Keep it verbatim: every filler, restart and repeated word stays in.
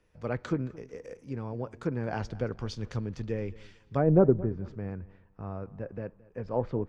But I couldn't, you know, I couldn't have asked a better person to come in today by another businessman uh, that, that is also